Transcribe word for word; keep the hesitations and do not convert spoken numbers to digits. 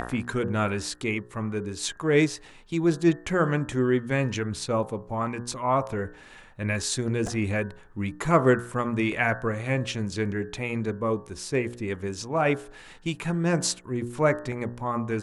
If he could not escape from the disgrace, he was determined to revenge himself upon its author, and as soon as he had recovered from the apprehensions entertained about the safety of his life, he commenced reflecting upon this